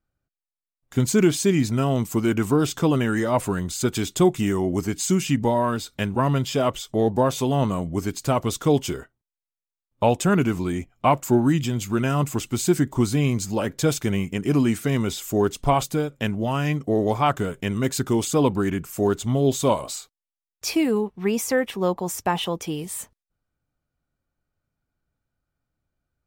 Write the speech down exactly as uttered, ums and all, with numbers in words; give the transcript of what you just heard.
Consider cities known for their diverse culinary offerings such as Tokyo with its sushi bars and ramen shops, or Barcelona with its tapas culture. Alternatively, opt for regions renowned for specific cuisines like Tuscany in Italy, famous for its pasta and wine, or Oaxaca in Mexico, celebrated for its mole sauce. two. Research local specialties.